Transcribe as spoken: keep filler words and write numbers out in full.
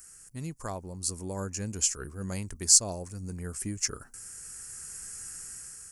Many problems of large industry remain to be solved in the near future.